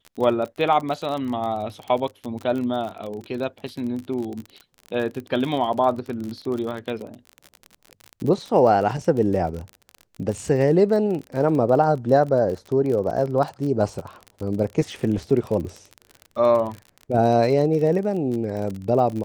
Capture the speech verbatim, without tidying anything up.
ولا بتلعب مثلا مع صحابك في مكالمة او كده بحيث ان انتوا آه، تتكلموا مع بعض في الستوري وهكذا يعني؟ بص، هو على حسب اللعبة. بس غالبا انا لما بلعب لعبة ستوري وبقى قاعد لوحدي بسرح، ما بركزش في الستوري خالص. اه. فيعني غالبا بلعب